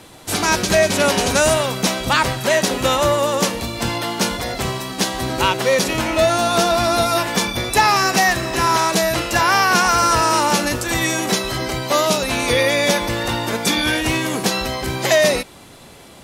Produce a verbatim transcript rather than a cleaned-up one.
My place of love, my place of love, my place of love, darling, darling, darling, to you, oh yeah, to you, hey.